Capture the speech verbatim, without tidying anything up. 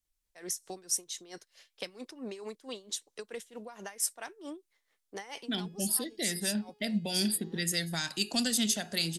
quero expor meu sentimento, que é muito meu, muito íntimo, eu prefiro guardar isso pra mim, né? E não, não com certeza. É bom se preservar. E quando a gente aprende